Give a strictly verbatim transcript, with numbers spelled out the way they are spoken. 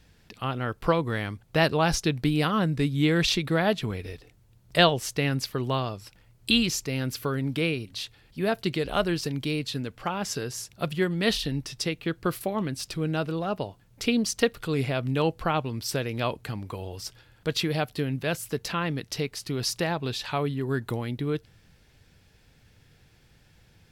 on our program that lasted beyond the year she graduated. L stands for love. E stands for engage. You have to get others engaged in the process of your mission to take your performance to another level. Teams typically have no problem setting outcome goals, but you have to invest the time it takes to establish how you are going to achieve.